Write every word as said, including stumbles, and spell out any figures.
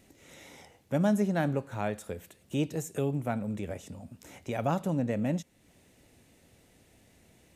Wenn man sich in einem Lokal trifft, geht es irgendwann um die Rechnung. Die Erwartungen der Menschen